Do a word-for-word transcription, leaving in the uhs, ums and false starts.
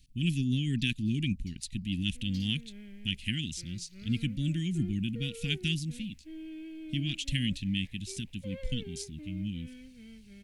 One of the lower deck loading ports could be left unlocked by carelessness, and you could blunder overboard at about five thousand feet. He watched Harrington make a deceptively pointless-looking move.